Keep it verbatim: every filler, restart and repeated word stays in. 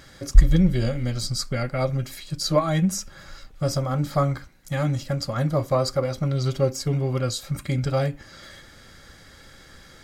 Jetzt gewinnen wir im Madison Square Garden mit vier zu eins, was am Anfang ja nicht ganz so einfach war. Es gab erstmal eine Situation, wo wir das fünf gegen drei